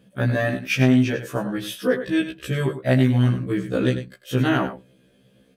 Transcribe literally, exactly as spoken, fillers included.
and then change it from restricted to anyone with the link. So now